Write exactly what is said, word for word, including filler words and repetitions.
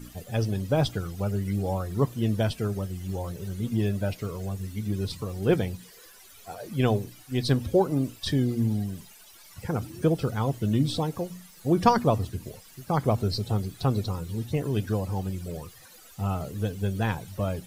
As an investor, whether you are a rookie investor, whether you are an intermediate investor, or whether you do this for a living, uh, you know, it's important to kind of filter out the news cycle. And we've talked about this before. We've talked about this a tons of, tons of times. We can't really drill it home anymore uh, than, than that. But